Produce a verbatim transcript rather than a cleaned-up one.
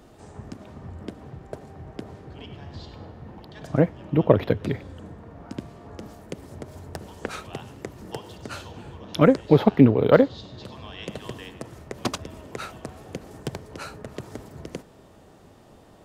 あれどっから来たっけ。あれこれさっきのところであれ